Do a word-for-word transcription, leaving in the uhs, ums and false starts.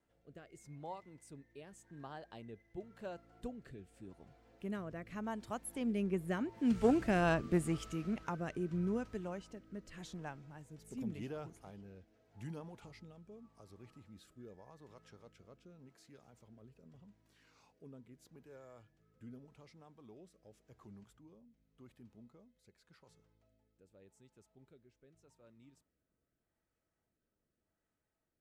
Und da ist morgen zum ersten Mal eine Bunker-Dunkelführung. Genau, da kann man trotzdem den gesamten Bunker besichtigen, aber eben nur beleuchtet mit Taschenlampen. Also Jetzt ziemlich bekommt jeder gruselig. Eine Dynamo-Taschenlampe, also richtig wie es früher war, so ratsche, ratsche, ratsche, nix hier, einfach mal Licht anmachen. Und dann geht es mit der Dynamo-Taschenlampe los auf Erkundungstour durch den Bunker, sechs Geschosse. Das war jetzt nicht das Bunkergespenst, das war Nils